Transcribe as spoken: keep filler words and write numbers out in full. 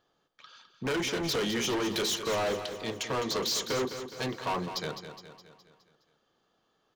Notions are usually described in terms of scope and content.